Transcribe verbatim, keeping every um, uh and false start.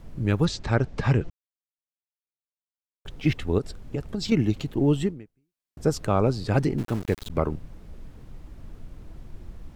مےٚ ؤژھ تھرٕ تھرٕ چٹھۍ وٲژ یتھ منٛز یہ لیکھتھ اوس ز مےٚ پیٚیہِ کینژس کالس زیادٕ انکم ٹیکس برُن۔